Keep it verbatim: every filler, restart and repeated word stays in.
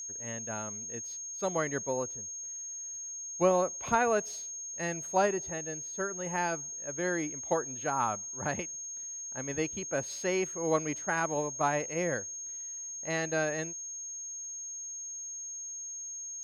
and um, it's somewhere in your bulletin. Well, pilots and flight attendants certainly have a very important job, right? I mean, they keep us safe when we travel by air. And uh, and